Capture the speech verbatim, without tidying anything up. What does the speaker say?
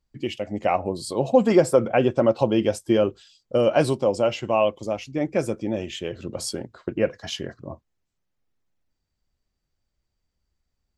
technikához. Hol végezted egyetemet, ha végeztél? Ez volt az első vállalkozás, ilyen kezdeti nehézségekről beszélünk, vagy érdekességekről.